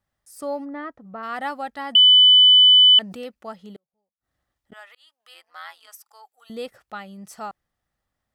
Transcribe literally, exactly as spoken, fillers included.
सोमनाथ बाह्रवटा मध्ये पहिलो हो र ऋग्वेदमा यसको उल्लेख पाइन्छ।